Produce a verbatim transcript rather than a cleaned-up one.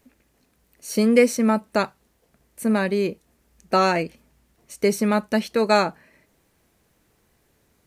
死んでしまった、つまり die してしまった人が